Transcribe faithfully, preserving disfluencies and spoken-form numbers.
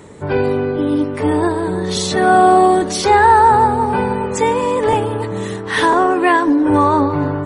一个手脚地灵，好让我